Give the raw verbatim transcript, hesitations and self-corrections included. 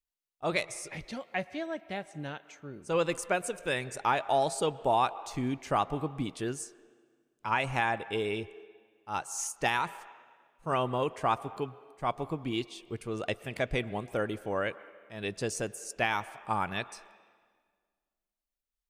Okay, so I don't. I feel like that's not true. So with expensive things, I also bought two tropical beaches. I had a uh, staff promo tropical tropical beach, which was I think I paid one hundred thirty dollars for it, and it just said staff on it.